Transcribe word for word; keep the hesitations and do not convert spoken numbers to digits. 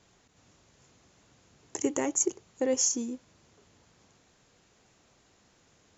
предатель россии